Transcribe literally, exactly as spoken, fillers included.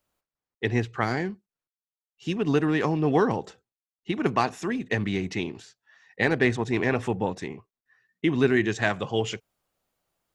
in his prime, he would literally own the world. He would have bought three N B A teams and a baseball team and a football team. He would literally just have the whole Chicago